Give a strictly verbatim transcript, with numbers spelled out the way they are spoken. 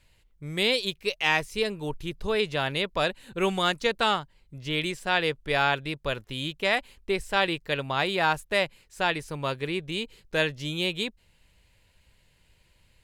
में इक ऐसी ङूठी थ्होई जाने पर रोमांचत आं जेह्ड़ी साढ़े प्यार दी प्रतीक ऐ ते साढ़ी कड़माई आस्तै साढ़ी समग्गरी दी तरजीहें गी